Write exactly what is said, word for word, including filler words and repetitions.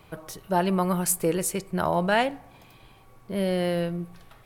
At veldig mange har stillesittende arbeid. Eh,